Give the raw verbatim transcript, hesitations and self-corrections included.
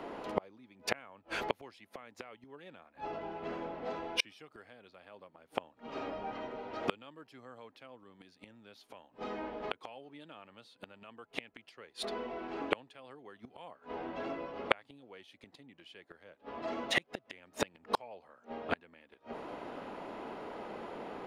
by leaving town before she finds out you were in on it. She shook her head as I held up my phone. The number to her hotel room is in this phone. The call will be anonymous, and the number can't be traced. Don't tell her where you are. Backing away, she continued to shake her head. Take the damn thing and call her, I demanded.